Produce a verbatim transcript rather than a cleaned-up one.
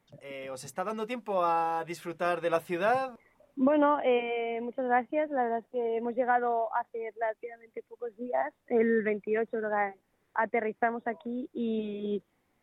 Eh, ¿Os está dando tiempo a disfrutar de la ciudad? Bueno, eh, muchas gracias. La verdad es que hemos llegado hace relativamente pocos días. El veintiocho aterrizamos aquí y